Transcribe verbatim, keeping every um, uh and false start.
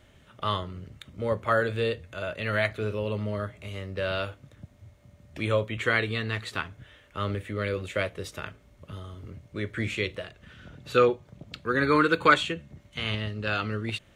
um, more a part of it, uh, interact with it a little more, and uh, we hope you try it again next time, um, if you weren't able to try it this time. Um, we appreciate that. So we're going to go into the question, and uh, I'm going to read.